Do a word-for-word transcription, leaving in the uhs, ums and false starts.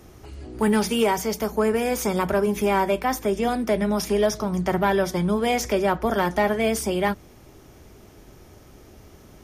Buenos días. Este jueves en la provincia de Castellón tenemos cielos con intervalos de nubes que ya por la tarde se irán